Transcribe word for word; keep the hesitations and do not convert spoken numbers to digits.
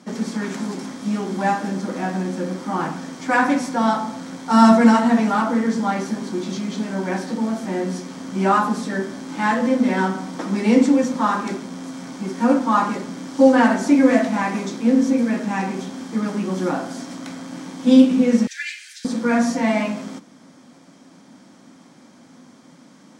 To search will yield weapons or evidence of a crime. Traffic stop uh, for not having an operator's license, which is usually an arrestable offense. The officer patted him down, went into his pocket, his coat pocket, pulled out a cigarette package. In the cigarette package, there were illegal drugs. He, his attorney suppressed saying,